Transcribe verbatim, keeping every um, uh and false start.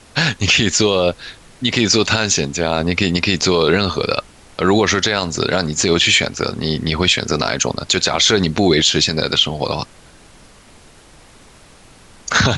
你可以做，你可以做探险家，你可以你可以做任何的。如果说这样子让你自由去选择，你你会选择哪一种呢？就假设你不维持现在的生活的话，